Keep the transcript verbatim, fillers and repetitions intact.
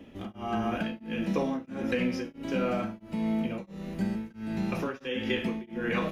uh, and, and thorns and things that, uh, you know, a first aid kit would be very helpful.